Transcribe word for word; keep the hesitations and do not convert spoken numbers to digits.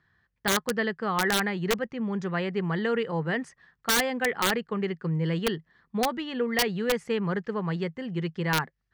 தாக்குதலுக்கு ஆளான இருபத்தி மூன்று வயது மல்லோரி ஓவன்ஸ் காயங்கள் ஆறிக்கொண்டிருக்கும் நிலையில் மோபியில் உள்ள யுஎஸ்ஏ மருத்துவ மையத்தில் இருக்கிறார்.